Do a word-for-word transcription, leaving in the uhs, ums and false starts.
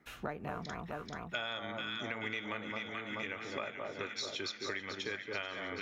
right now, right now. Um, you know, we need money, money, money, you know, flat. That's just pretty much it. Um,